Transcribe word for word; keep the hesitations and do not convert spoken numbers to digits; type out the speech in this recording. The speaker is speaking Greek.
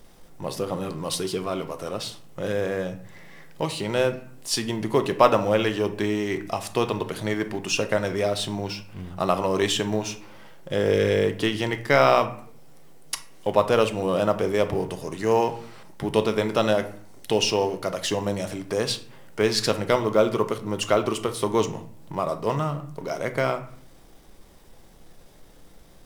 Μας το, είχαμε, μας το είχε βάλει ο πατέρας. Ε, όχι, είναι συγκινητικό και πάντα μου έλεγε ότι αυτό ήταν το παιχνίδι που τους έκανε διάσημους, mm. αναγνωρίσιμους ε, και γενικά ο πατέρας μου, ένα παιδί από το χωριό που τότε δεν ήταν τόσο καταξιωμένοι αθλητές, παίζει ξαφνικά με, τον καλύτερο, με τους καλύτερους παίκτες στον κόσμο. Μαραντόνα, τον Καρέκα.